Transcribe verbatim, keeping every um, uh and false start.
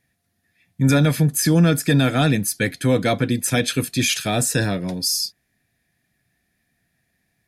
In seiner Funktion als Generalinspektor gab er die Zeitschrift Die Straße heraus.